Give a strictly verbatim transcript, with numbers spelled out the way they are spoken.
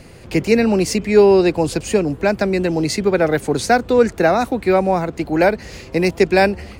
que tiene el municipio de Concepción, un plan también del municipio para reforzar todo el trabajo que vamos a articular en este plan